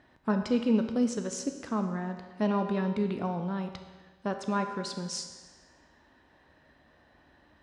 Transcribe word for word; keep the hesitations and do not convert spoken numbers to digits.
I'm taking the place of a sick comrade, and I'll be on duty all night. That's my Christmas.